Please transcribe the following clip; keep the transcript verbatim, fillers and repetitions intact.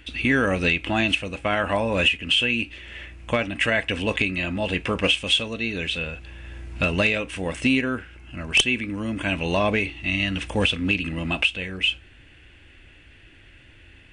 Here are the plans for the fire hall. As you can see, quite an attractive looking uh, multi-purpose facility. There's a, a layout for a theater, and a receiving room, kind of a lobby, and of course a meeting room upstairs.